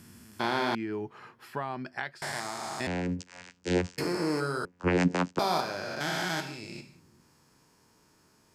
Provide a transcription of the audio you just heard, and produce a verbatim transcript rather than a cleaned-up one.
you from X and